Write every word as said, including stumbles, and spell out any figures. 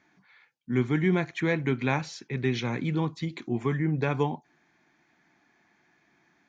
Le volume actuel de glace est déjà identique au volume d'avant.